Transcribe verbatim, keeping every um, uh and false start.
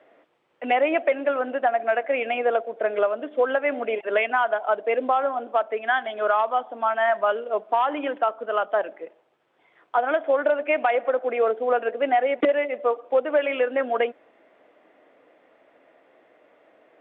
நிறைய பெண்கள் வந்து தனக்கு நடக்கிற இணையதள குற்றங்களை வந்து சொல்லவே முடியறதில்லை. ஏன்னா அது அது பெரும்பாலும் வந்து பாத்தீங்கன்னா நீங்க ஒரு ஆபாசமான வல் பாலியல் தாக்குதலா தான் இருக்கு. அதனால சொல்றதுக்கே பயப்படக்கூடிய ஒரு சூழல் இருக்குது. நிறைய பேர் இப்ப பொது வெளியில இருந்தே முடங்கி